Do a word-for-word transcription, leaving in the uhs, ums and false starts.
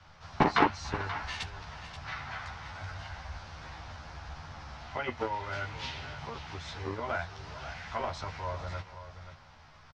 siis Honeypove korpus ei ole kalasabaga nagu